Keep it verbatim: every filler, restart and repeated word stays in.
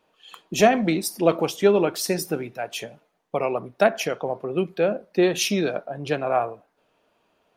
Ja hem vist la qüestió de l'excés d'habitatge, però l'habitatge com a producte té eixida en general.